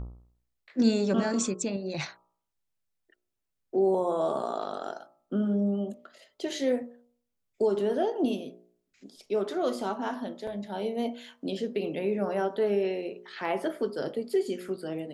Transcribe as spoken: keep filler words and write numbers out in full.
你有没有一些建议？我嗯，就是我觉得你有这种想法很正常，因为你是秉着一种要对孩子负责、对自己负责任的。